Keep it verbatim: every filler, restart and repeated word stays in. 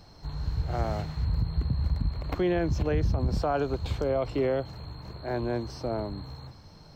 uh, Queen Anne's lace on the side of the trail here, and then some